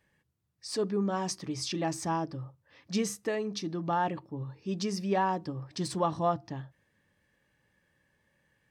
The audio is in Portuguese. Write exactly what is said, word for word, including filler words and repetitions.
Sob o mastro estilhaçado, distante do barco e desviado de sua rota,